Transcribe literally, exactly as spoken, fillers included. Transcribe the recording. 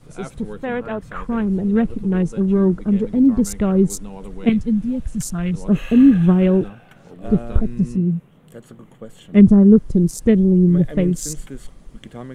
to ferret out crime and recognize a rogue under any disguise and in the exercise of any vile um, practicing. That's a good question. And I looked him steadily in the I face. Mean,